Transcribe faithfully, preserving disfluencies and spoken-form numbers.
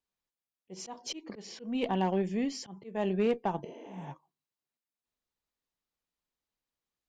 Les articles soumis à la revue sont évalués par des pairs.